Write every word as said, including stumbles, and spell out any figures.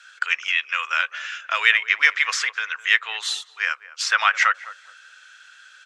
Good, he didn't know that. Uh, we had we have people sleeping in their vehicles. We have semi truck